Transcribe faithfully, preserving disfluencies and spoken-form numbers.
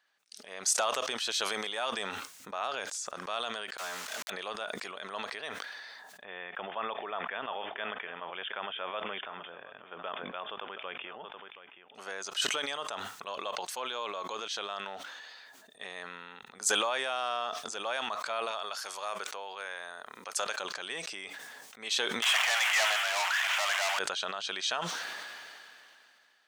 הם סטארט-אפים ששווים מיליארדים בארץ, את באה לאמריקאים, אני לא יודע, כאילו, הם לא מכירים. כמובן לא כולם, כן? הרוב כן מכירים, אבל יש כמה שעבדנו איתם ובארצות הברית לא הכירו. וזה פשוט לא עניין אותם, לא הפורטפוליו, לא הגודל שלנו. זה לא היה, זה לא היה מכה לחברה בתור, בצד הכלכלי, כי מי שכן הגיע ממנו חיפה לגמרי את השנה שלי שם.